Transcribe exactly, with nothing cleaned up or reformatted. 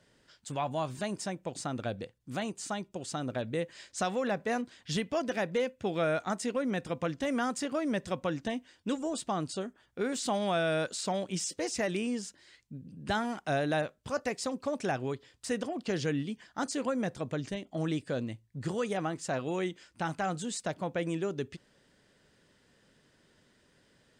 tu vas avoir vingt-cinq pour cent de rabais. vingt-cinq pour cent de rabais. Ça vaut la peine. J'ai pas de rabais pour euh, Antirouille Métropolitain, mais Antirouille Métropolitain, nouveau sponsor, eux sont, euh, sont ils spécialisent dans euh, la protection contre la rouille. Puis c'est drôle que je le lis. Antirouille Métropolitain, on les connaît. Grouille avant que ça rouille. T'as entendu cette compagnie-là depuis